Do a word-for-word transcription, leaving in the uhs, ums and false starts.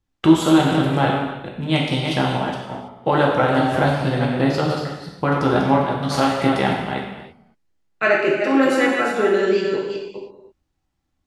Tú sola normal, la niña quien era muerto. Hola para la franja de los besos, puerto de amor, no sabes que te amo. Para que tú lo sepas, yo lo digo.